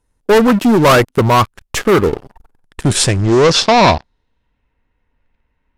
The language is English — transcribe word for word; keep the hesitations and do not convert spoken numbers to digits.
Or would you like the Mock Turtle to sing you a song?